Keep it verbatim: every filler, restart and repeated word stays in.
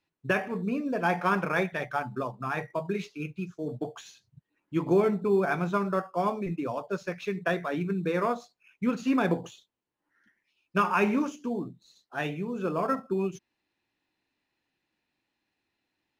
that would mean that I can't write, I can't blog. Now, I've published eighty-four books. You go into amazon dot com, in the author section, type Ivan Beiros, you'll see my books. Now, I use tools. I use a lot of tools